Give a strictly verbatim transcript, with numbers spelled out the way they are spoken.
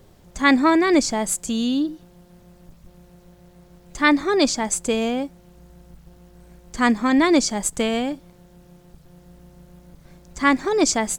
تنها ننشستی؟ تنها نشسته؟ تنها ننشسته؟ تنها نشسته؟